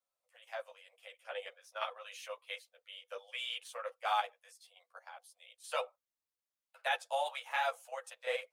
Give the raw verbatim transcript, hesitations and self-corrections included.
pretty heavily, and Cade Cunningham is not really showcasing to be the lead sort of guy that this team perhaps needs. So that's all we have for today